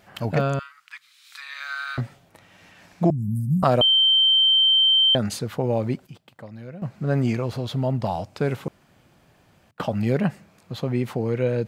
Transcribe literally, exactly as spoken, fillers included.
Okay. Uh, det, det gode med den er at det er grenser for hva vi ikke kan gjøre, men den gir oss også mandater for hva vi kan gjøre. Altså vi får uh,